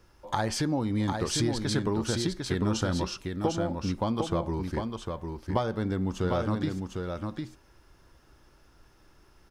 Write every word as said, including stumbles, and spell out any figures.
a ese movimiento, a ese si movimiento, es que se produce si así, es que, se que no sabemos, que no cómo, sabemos ni cuándo se va a producir. Se va a producir. Va a depender mucho de, va las, depender noticias. Mucho de las noticias.